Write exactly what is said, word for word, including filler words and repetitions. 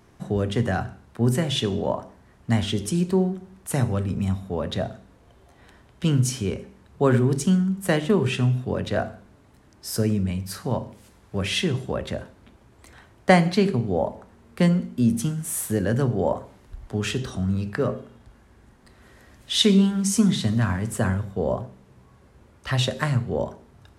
活着的不再是我，乃是基督在我里面活着，并且我如今在肉身活着，所以没错，我是活着。但这个我跟已经死了的我不是同一个，是因信神的儿子而活。他是爱我，